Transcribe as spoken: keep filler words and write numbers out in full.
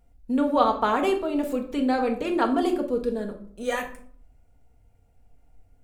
నువ్వు ఆ పాడైపోయిన ఫుడ్ తిన్నావంటే నమ్మలేకపోతున్నాను. యాక్!